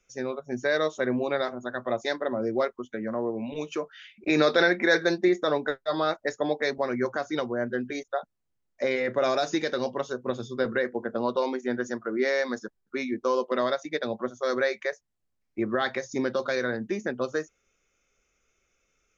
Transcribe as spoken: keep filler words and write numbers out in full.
siendo sincero, ser inmune a las resacas para siempre, me da igual, pues que yo no bebo mucho, y no tener que ir al dentista nunca más, es como que, bueno, yo casi no voy al dentista, eh, pero ahora sí que tengo proces procesos de break, porque tengo todos mis dientes siempre bien, me cepillo y todo, pero ahora sí que tengo proceso de breaks, y brackets sí me toca ir al dentista, entonces,